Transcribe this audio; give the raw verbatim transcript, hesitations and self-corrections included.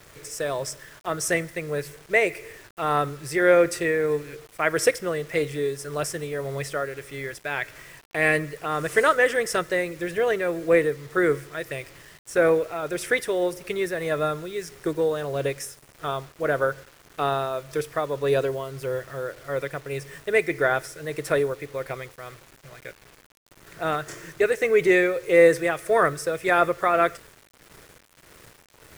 sales. Um, same thing with Make. Um, zero to five or six million page views in less than a year when we started a few years back. And um, if you're not measuring something, there's really no way to improve, I think. So uh, there's free tools. You can use any of them. We use Google Analytics, um, whatever. Uh, there's probably other ones or, or, or other companies. They make good graphs, and they can tell you where people are coming from. I like it. Uh, the other thing we do is we have forums. So if you have a product